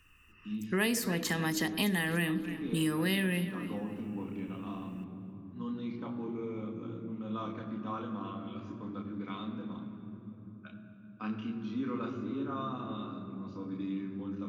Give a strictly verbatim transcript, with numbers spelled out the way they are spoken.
Rais wa chama cha N R M ni Yoweri non il capo, non la capitale, ma la seconda più grande, ma anche in giro la sera, non so, vedi molta